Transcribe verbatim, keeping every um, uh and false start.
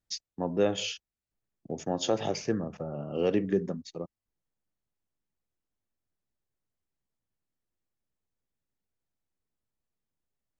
ما تضيعش، وفي ماتشات حاسمة، فغريب جدا بصراحة.